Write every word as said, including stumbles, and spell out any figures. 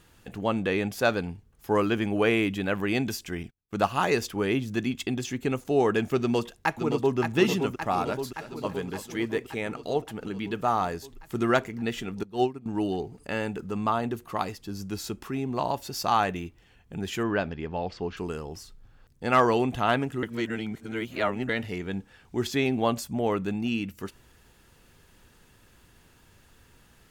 at one day in seven, for a living wage in every industry, for the highest wage that each industry can afford, and for the most equitable the most division equitable, of products equitable, of industry that can ultimately be devised, for the recognition of the golden rule and the mind of Christ as the supreme law of society and the sure remedy of all social ills. In our own time, including here in Grand Haven, we're seeing once more the need for